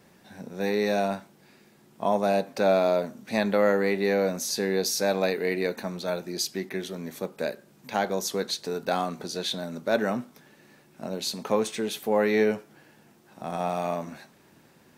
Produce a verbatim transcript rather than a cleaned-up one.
They, uh, all that uh, Pandora radio and Sirius satellite radio comes out of these speakers when you flip that toggle switch to the down position in the bedroom. Uh, there's some coasters for you. Um,